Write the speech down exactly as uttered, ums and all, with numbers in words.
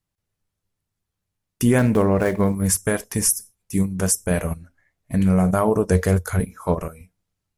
Tian doloregon mi spertis tiun vesperon, en la daŭro de kelkaj horoj.